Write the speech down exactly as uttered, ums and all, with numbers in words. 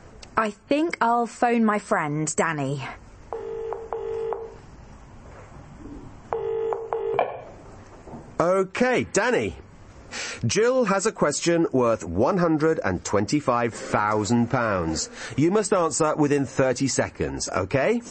I think I'll phone my friend, Danny. OK, Danny. Jill has a question worth one hundred twenty-five thousand pounds. You must answer within thirty seconds, OK?